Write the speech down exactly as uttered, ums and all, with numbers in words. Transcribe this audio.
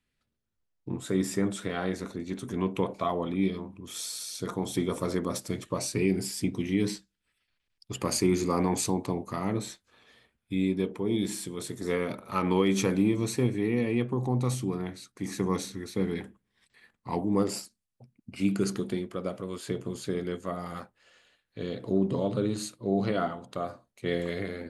uns seiscentos reais, acredito que no total ali você consiga fazer bastante passeio nesses cinco dias. Os passeios de lá não são tão caros. E depois, se você quiser à noite ali, você vê, aí é por conta sua, né? O que que você você você vê? Algumas dicas que eu tenho para dar para você, para você levar é, ou dólares ou real, tá? Que é